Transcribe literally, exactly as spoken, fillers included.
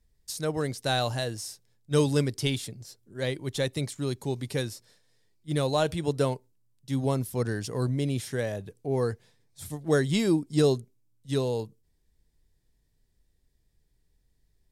snowboarding style has no limitations, right? Which I think is really cool because, you know, a lot of people don't do one footers or mini shred, or where you, you'll, you'll,